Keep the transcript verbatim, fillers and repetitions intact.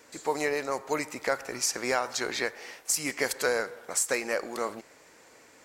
Připomněl jednoho politika, který se vyjádřil, že církev to je na stejné úrovni